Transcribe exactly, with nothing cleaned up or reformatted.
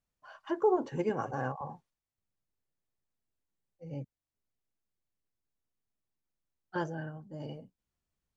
할 거는 되게 많아요. 네. 맞아요. 네.